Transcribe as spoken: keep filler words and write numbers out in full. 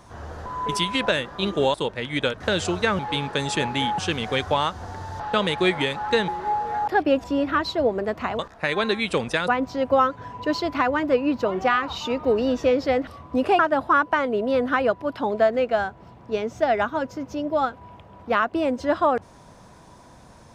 以及日本、英国所培育的特殊样缤纷绚丽赤玫瑰花，让玫瑰园更。 特别基它是我们的台湾台湾的育种家，湾之光就是台湾的育种家徐古义先生。你可以它的花瓣里面它有不同的那个颜色，然后是经过芽变之后。